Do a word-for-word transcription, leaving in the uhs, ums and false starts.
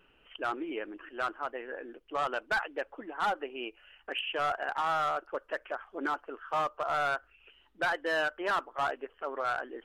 الإسلامية من خلال هذه الإطلالة بعد كل هذه الشائعات والتكهنات الخاطئة، بعد غياب قائد الثورة